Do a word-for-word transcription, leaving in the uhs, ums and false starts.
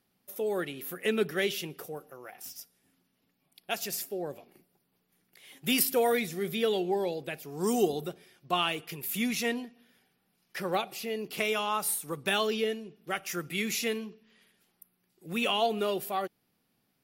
authority for immigration court arrests. That's just four of them. These stories reveal a world that's ruled by confusion, corruption, chaos, rebellion, retribution. We all know far